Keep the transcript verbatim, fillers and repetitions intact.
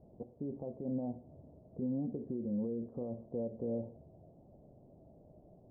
Let's see if I can uh, do an amperage reading way across that uh,